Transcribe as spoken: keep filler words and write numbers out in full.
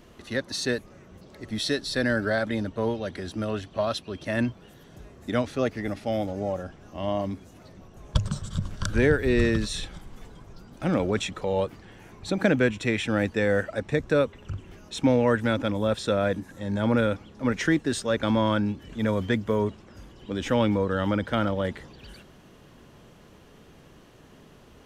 if you have to sit, if you sit center of gravity in the boat like as middle as you possibly can, you don't feel like you're gonna fall in the water. Um, there is, I don't know what you call it, some kind of vegetation right there. I picked up small largemouth on the left side, and I'm gonna I'm gonna treat this like I'm on, you know, a big boat with a trolling motor. I'm gonna kind of like